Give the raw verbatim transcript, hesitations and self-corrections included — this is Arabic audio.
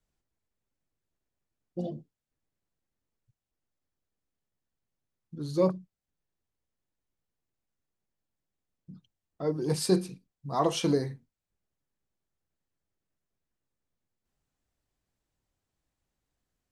مم. بالظبط. السيتي ما اعرفش ليه.